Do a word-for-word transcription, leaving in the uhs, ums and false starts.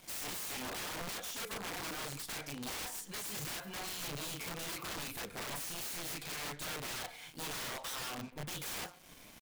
And I'm not sure, but when I was expecting, yes, this is definitely a gay comedic relief. The girl sees the character that, you know, um, because